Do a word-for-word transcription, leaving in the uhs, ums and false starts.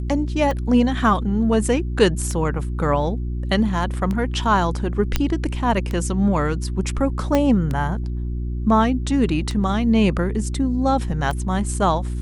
And yet Lena Houghton was a good sort of girl, and had from her childhood repeated the catechism words which proclaim that, "My duty to my neighbor is to love him as myself,